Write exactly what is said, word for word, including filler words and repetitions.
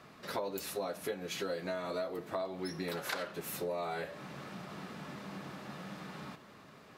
call this fly finished right now. That would probably be an effective fly.